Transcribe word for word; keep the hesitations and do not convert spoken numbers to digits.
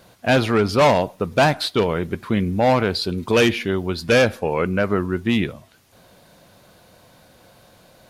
As a result, the backstory between Mortis and Glacier was therefore never revealed.